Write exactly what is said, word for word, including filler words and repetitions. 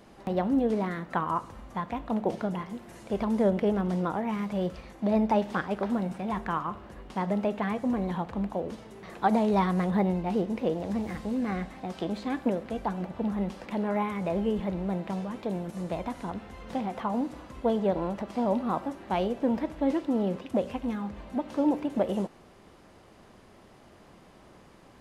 Giống như là cọ và các công cụ cơ bản. Thì thông thường khi mà mình mở ra thì bên tay phải của mình sẽ là cọ và bên tay trái của mình là hộp công cụ. Ở đây là màn hình đã hiển thị những hình ảnh mà đã kiểm soát được cái toàn bộ khung hình, camera để ghi hình mình trong quá trình mình vẽ tác phẩm. Cái hệ thống quay dựng thực tế hỗn hợp phải tương thích với rất nhiều thiết bị khác nhau, bất cứ một thiết bị